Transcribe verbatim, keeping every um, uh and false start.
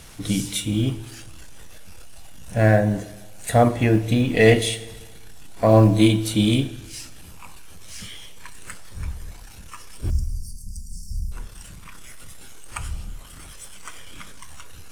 dt and compute dh on dt